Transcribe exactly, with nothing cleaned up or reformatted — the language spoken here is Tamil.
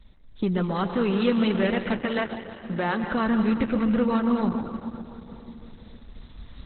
இந்த மாசம் இஎம்ஐ வேற கட்டல, பேங்க்காரன் வீட்டுக்கு வந்துருவானோ?